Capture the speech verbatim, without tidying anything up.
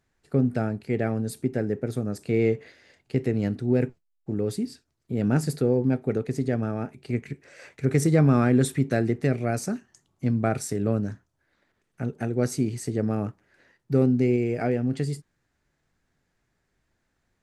Contaban que era un hospital de personas que, que tenían tuberculosis y demás. Esto me acuerdo que se llamaba, que, cre- creo que se llamaba el Hospital de Terrassa en Barcelona, al- algo así se llamaba, donde había muchas